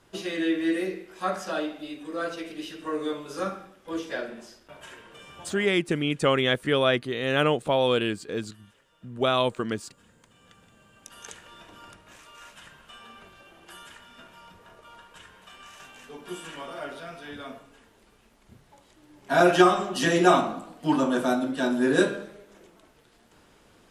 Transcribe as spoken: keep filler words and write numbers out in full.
Şehir Evleri Hak Sahipliği Kura Çekilişi programımıza hoş geldiniz. three A to me, Tony, I feel like, and I don't follow it as, as well from a... dokuz numara Ercan Ceylan. Ercan Ceylan. Burada mı efendim kendileri?